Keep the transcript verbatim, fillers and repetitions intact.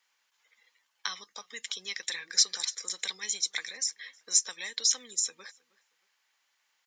А вот попытки некоторых государств затормозить прогресс заставляют усомниться в их